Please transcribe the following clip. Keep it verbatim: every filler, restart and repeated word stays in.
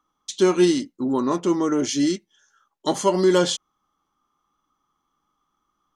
ou en entomologie, en formulation